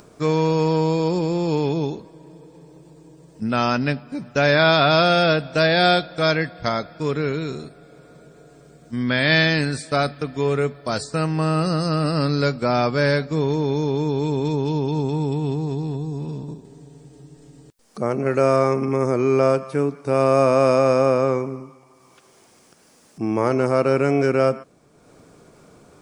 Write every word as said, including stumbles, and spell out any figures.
को नानक दया दया कर ठाकुर, मैं सतगुर भस्म लगावे गो। कानड़ा महला चौथा। मन हर रंग रात